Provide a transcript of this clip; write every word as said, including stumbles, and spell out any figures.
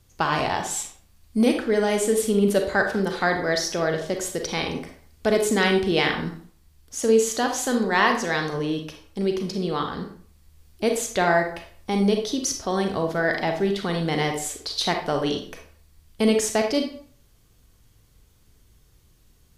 by us. Nick realizes he needs a part from the hardware store to fix the tank, but it's nine p m So he stuffs some rags around the leak and we continue on. It's dark and Nick keeps pulling over every twenty minutes to check the leak. An expected